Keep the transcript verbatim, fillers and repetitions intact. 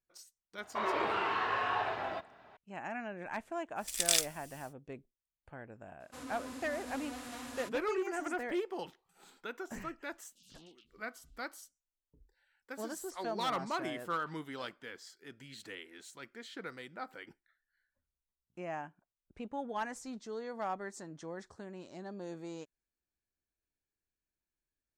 That's, that's insane. Yeah, I don't know. I feel like Australia had to have a big part of that. Oh, there is, I mean, the, they the don't even have enough people. That, that's like that's that's that's that's well, this was a lot of money Australia. For a movie like this these days. Like, this should have made nothing. Yeah, people want to see Julia Roberts and George Clooney in a movie.